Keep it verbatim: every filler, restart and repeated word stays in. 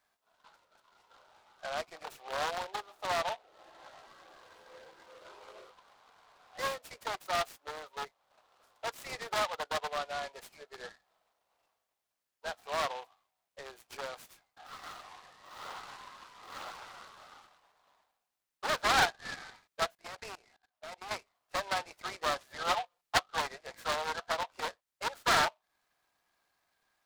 And I can just roll into the throttle. And she takes off smoothly. Let's see you do that with a double oh nine distributor. That throttle is just... With that, that's the M B ninety-eight ten ninety-three dash zero upgraded accelerator pedal kit installed.